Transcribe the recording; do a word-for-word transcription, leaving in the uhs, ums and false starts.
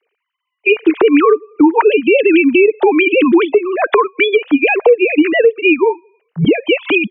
Este señor tuvo la idea de vender comida envuelta en una tortilla gigante de harina de trigo, ya que así